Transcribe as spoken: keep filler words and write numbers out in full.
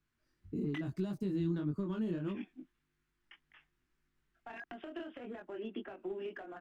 eh, las clases de una mejor manera, ¿no? Para nosotros es la política pública más